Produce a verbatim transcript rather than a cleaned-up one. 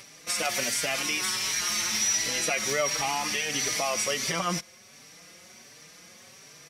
stuff in the seventies. And he's like real calm, dude. You can fall asleep to him.